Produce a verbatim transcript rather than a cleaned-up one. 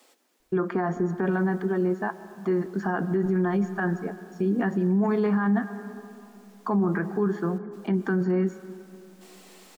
lo que hace es ver la naturaleza de, o sea, desde una distancia, ¿sí? Así muy lejana, como un recurso. Entonces,